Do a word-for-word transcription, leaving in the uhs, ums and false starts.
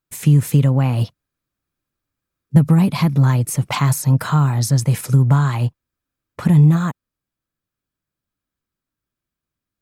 a few feet away. The bright headlights of passing cars as they flew by put a knot